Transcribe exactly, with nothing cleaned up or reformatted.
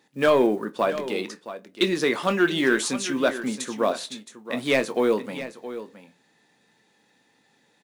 No, replied no, the gate. Replied the gate. It is a hundred years since you left me to rust, and he has oiled me.